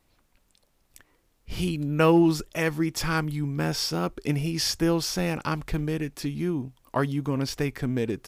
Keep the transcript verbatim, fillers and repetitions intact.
He knows every time you mess up, and he's still saying, I'm committed to you. Are you going to stay committed